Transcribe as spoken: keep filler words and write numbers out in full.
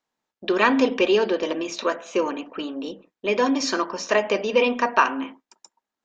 Durante il periodo della mestruazione, quindi, le donne sono costrette a vivere in capanne.